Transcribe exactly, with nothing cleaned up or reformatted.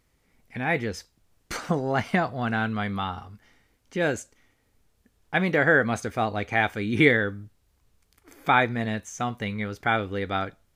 And I just plant one on my mom. Just, I mean, to her, it must have felt like half a year, five minutes, something. It was probably about